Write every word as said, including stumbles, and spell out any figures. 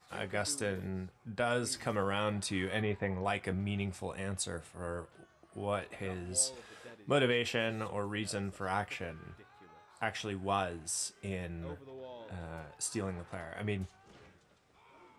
Augustine does come around to anything like a meaningful answer for what his motivation or reason for action actually was in uh, stealing the player. I mean,